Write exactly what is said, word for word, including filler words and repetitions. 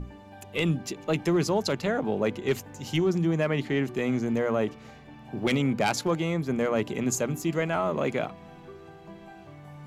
and like the results are terrible. Like if he wasn't doing that many creative things and they're like winning basketball games and they're like in the seventh seed right now, like uh,